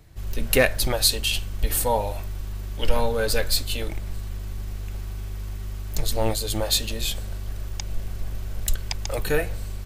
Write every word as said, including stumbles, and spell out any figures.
the get message before would always execute as long as there's messages. Okay.